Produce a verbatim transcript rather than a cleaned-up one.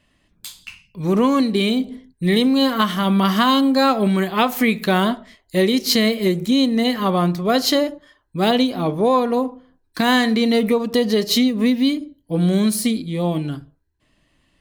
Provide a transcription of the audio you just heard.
Burundi ni rimwe aha mahanga omuri Africa erikye eriine abantu bakye bari abooro kandi n'eby'obutegyeki bibi omu nsi yoona.